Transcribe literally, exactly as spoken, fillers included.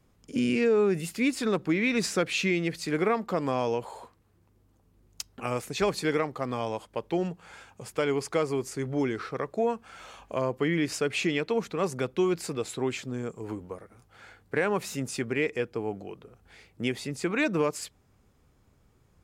И действительно появились сообщения в телеграм-каналах. Сначала в телеграм-каналах, потом стали высказываться и более широко. Появились сообщения о том, что у нас готовятся досрочные выборы. Прямо в сентябре этого года. Не в сентябре двадцать